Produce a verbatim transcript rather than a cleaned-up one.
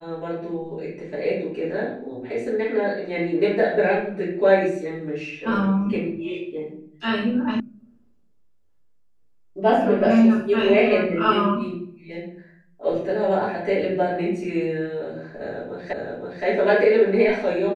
برضو اتفاقات وكده، وبحيث ان احنا يعني نبدأ براند كويس، يعني مش اه. كميات يعني. ايوه ايوه. بس ما ربنا يبقاش تصميم يوفقك يا واحد رب. ان انت. اه. قلت لها بقى هتقلب بقى ان انت خايفة بقى تقلب ان هي خياطة